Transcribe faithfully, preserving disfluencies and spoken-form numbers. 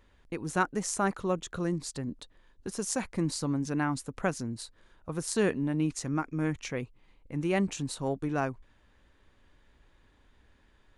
It was at this psychological instant that a second summons announced the presence of a certain Anita McMurtry in the entrance hall below.